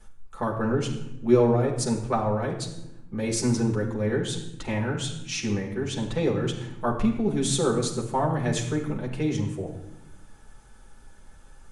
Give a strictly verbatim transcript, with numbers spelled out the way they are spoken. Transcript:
carpenters, wheelwrights and plowwrights, masons and bricklayers, tanners, shoemakers, and tailors are people whose service the farmer has frequent occasion for.